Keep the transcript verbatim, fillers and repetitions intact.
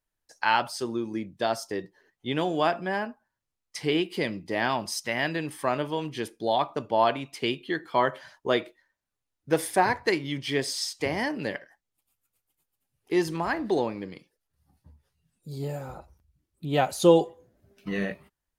absolutely dusted. You know what, man? Take him down. Stand in front of him. Just block the body. Take your card. Like, the fact that you just stand there is mind-blowing to me. Yeah. Yeah. So, yeah.